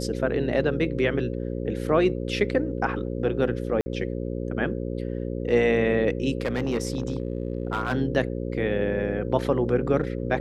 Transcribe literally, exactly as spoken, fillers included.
بس الفرق ان ادم بيك بيعمل الفرايد تشيكن احلى، برجر الفرايد تشيكن. تمام. آه ايه كمان يا سيدي؟ عندك آه بافالو برجر